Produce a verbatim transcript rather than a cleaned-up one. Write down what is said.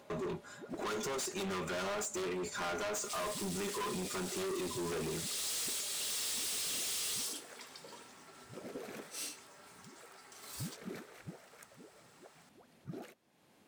Cuentos y novelas dirigidas al público infantil y juvenil.